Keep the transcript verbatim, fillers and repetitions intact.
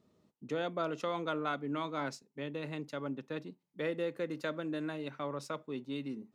joyabalo cowgal laabi nogas ɓeyde hen caɓanɗe tati ɓeyde kadi caɓanɗe nayyi hawra sappo e jeeɗiɗi.